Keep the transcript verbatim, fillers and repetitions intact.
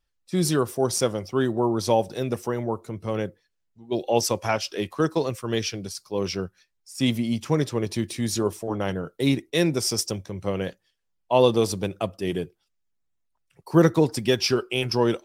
two zero four seven three were resolved in the framework component. Google also patched a critical information disclosure, C V E twenty twenty-two dash two zero four nine eight, in the system component. All of those have been updated. Critical to get your Android